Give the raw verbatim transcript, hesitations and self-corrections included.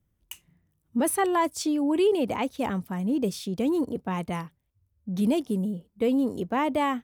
Masallaci wuri ne da ake amfani da shi don yin ibada. Gine-gine don yin ibada